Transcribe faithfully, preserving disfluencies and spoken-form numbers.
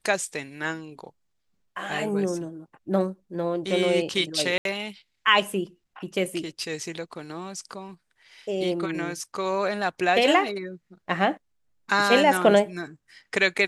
Castenango, Ay, algo no, así. no, no, no, no, yo no Y he ido ahí. Quiché, Ay, sí, piche sí. Quiché sí lo conozco. Y Em, conozco en la playa. Shela, y- ajá, Ah, Shela las no, conoce. no, creo que